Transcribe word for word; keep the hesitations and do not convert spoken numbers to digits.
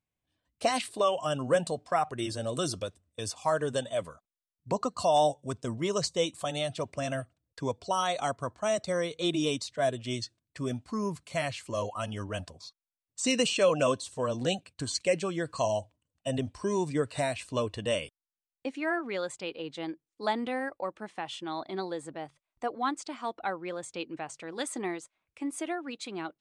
Cash flow on rental properties in Elizabeth is harder than ever. Book a call with the Real Estate Financial Planner to apply our proprietary eighty-eight strategies to improve cash flow on your rentals. See the show notes for a link to schedule your call and improve your cash flow today. If you're a real estate agent, lender, or professional in Elizabeth that wants to help our real estate investor listeners, consider reaching out